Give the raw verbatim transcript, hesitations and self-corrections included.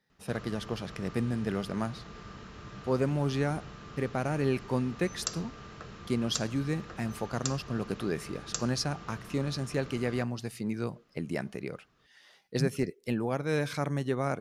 hacer aquellas cosas que dependen de los demás, podemos ya preparar el contexto que nos ayude a enfocarnos con lo que tú decías, con esa acción esencial que ya habíamos definido el día anterior. Es decir, en lugar de dejarme llevar